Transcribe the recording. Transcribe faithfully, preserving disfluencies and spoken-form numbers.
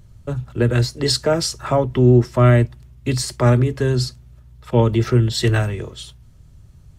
Let us discuss how to find its parameters for different scenarios.